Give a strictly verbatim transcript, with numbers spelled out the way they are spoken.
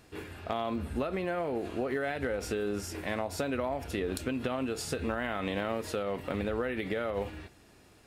um, let me know what your address is, and I'll send it off to you. It's been done just sitting around, you know, so, I mean, they're ready to go.